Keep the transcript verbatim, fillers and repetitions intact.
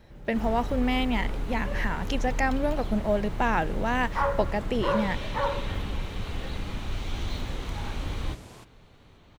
เป็นเพราะว่าคุณแม่เนี่ยอยากหากิจกรรมร่วมกับคุณโอ๊ตหรือเปล่าหรือว่าปกติเนี่ย